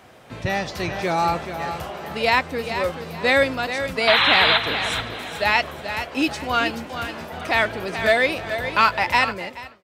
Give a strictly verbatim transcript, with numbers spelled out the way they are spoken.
Fantastic job. The actors were very much their characters. That, that each one character was very uh, adamant.